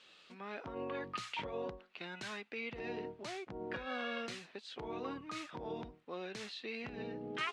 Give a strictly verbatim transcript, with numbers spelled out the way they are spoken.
Am I under control? Can I beat it? Wake up, it's swallowed me whole. What is it? I